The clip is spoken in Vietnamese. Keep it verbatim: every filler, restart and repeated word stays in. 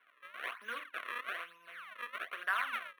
nước từ từ đó